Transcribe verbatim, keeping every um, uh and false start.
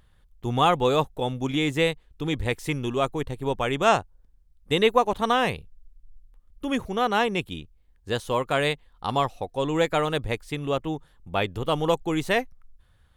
তোমাৰ বয়স কম বুলিয়েই যে তুমি ভেকচিন নোলোৱাকৈ থাকিব পাৰিবা তেনেকুৱা কথা নাই। তুমি শুনা নাই নেকি যে চৰকাৰে আমাৰ সকলোৰে কাৰণে ভেকচিন লোৱাটো বাধ্যতামূলক কৰিছে?